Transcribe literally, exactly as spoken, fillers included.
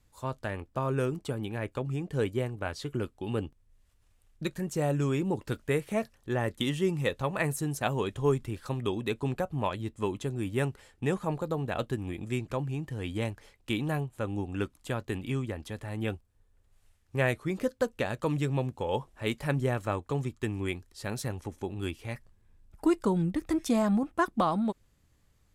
kho tàng to lớn cho những ai cống hiến thời gian và sức lực của mình. Đức Thánh Cha lưu ý một thực tế khác là chỉ riêng hệ thống an sinh xã hội thôi thì không đủ để cung cấp mọi dịch vụ cho người dân nếu không có đông đảo tình nguyện viên cống hiến thời gian, kỹ năng và nguồn lực cho tình yêu dành cho tha nhân. Ngài khuyến khích tất cả công dân Mông Cổ hãy tham gia vào công việc tình nguyện, sẵn sàng phục vụ người khác. Cuối cùng, Đức Thánh Cha muốn bác bỏ một